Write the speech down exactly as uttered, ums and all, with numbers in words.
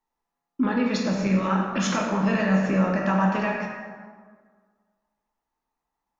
Manifestazioa, euskal konfederazioak eta baterak.